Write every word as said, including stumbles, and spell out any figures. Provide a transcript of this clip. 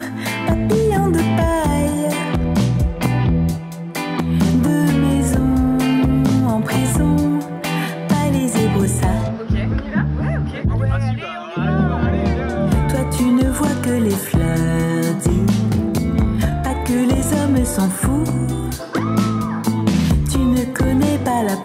papillon de paille, de maison en prison, pas les zébros ça. Ok, on y va? Ouais, ok. Ouais, allez, on y va, allez. Toi tu ne vois que les fleurs, dis pas que les hommes sont fous. Tu ne connais pas la